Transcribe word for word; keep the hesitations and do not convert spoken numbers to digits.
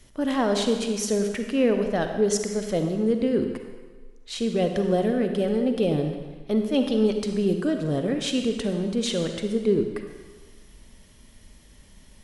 But how should she serve Tregear without risk of offending the Duke? She read the letter again and again, and thinking it to be a good letter, she determined to show it to the Duke.